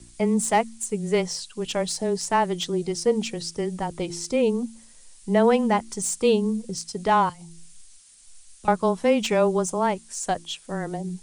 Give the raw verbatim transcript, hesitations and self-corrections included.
Insects exist which are so savagely disinterested that they sting, knowing that to sting is to die. Barkilphedro was like such vermin.